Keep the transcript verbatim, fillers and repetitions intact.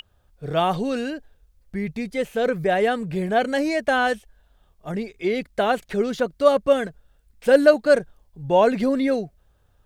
Rahul! पी.टी.चे sir व्यायाम घेणार नाहीयेत आज आणि एक तास खेळू शकतो आपण! चल लवकर, बॉल घेऊन येऊ!